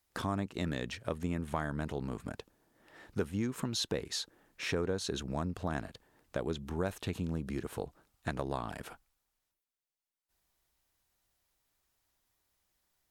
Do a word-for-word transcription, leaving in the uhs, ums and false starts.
iconic image of the environmental movement. The view from space showed us as one planet that was breathtakingly beautiful and alive.